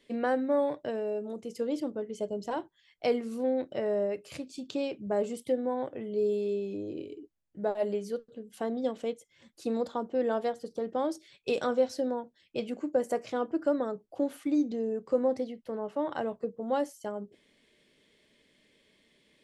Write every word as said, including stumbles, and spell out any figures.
les mamans euh, Montessori, si on peut appeler ça comme ça, elles vont euh, critiquer bah, justement les, bah, les autres familles en fait qui montrent un peu l'inverse de ce qu'elles pensent et inversement. Et du coup, bah, ça crée un peu comme un conflit de comment t'éduques ton enfant, alors que pour moi, c'est un